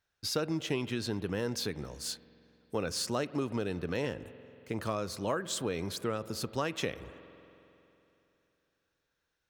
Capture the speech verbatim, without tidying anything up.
Sudden changes in demand signals. When a slight movement in demand can cause large swings throughout the supply chain.